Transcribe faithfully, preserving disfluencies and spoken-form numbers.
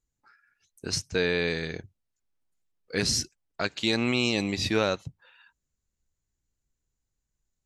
Este es aquí en mi, en mi ciudad.